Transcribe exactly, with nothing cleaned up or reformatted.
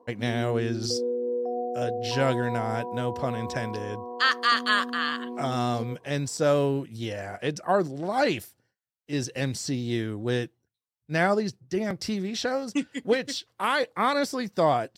right now is a juggernaut, no pun intended. Ah, ah, ah, ah. Um, and so, yeah, it's our life is M C U with now these damn T V shows, which I honestly thought